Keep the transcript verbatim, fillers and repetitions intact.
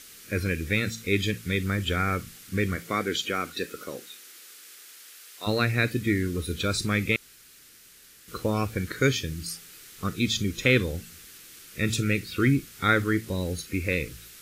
as an advanced agent made my job, made my father's job difficult. All I had to do was adjust my game, cloth and cushions on each new table, and to make three ivory balls behave.